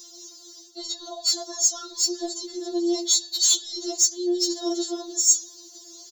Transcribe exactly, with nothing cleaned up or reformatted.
This also has answered the connection to see the experience of others.